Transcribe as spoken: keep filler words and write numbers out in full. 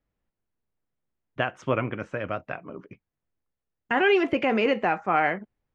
That's what I'm going to say about that movie. I don't even think I made it that far.